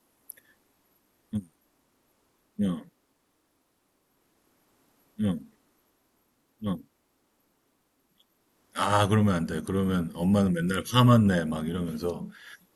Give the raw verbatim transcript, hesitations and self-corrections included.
응, 응, 응, 응. 아, 그러면 안 돼. 그러면 엄마는 맨날 화만 내, 막 이러면서.